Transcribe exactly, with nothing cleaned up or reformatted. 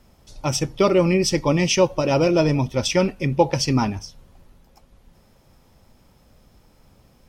Aceptó reunirse con ellos para ver la demostración en pocas semanas.